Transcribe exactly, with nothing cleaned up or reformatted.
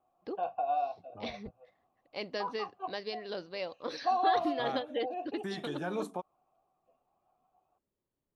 ¿Tú? Entonces, más bien los veo, no los escucho. Sí, que ya los